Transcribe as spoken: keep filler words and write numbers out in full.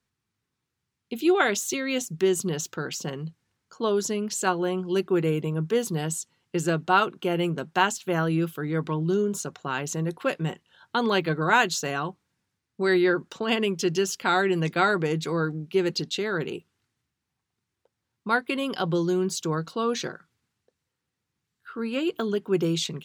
If you are a serious business person, closing, selling, liquidating a business is about getting the best value for your balloon supplies and equipment, unlike a garage sale, where you're planning to discard in the garbage or give it to charity. Marketing a balloon store closure. Create a liquidation